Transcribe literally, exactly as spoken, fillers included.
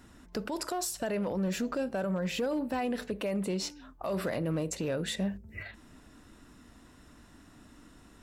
De podcast waarin we onderzoeken waarom er zo weinig bekend is over endometriose.